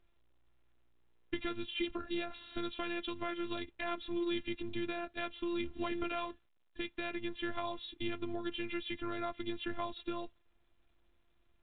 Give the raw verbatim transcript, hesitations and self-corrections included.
Because it's cheaper, yes, and it's financial advisors like, absolutely, if you can do that, absolutely, wipe it out, take that against your house, you have the mortgage interest you can write off against your house still.